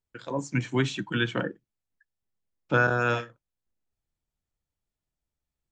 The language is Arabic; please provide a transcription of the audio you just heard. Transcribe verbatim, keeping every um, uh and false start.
خلاص مش في وشي كل شويه. ف